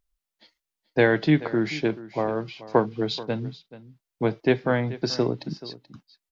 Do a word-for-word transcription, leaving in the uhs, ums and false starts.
There are two cruise ship wharves for Brisbane, with differing facilities.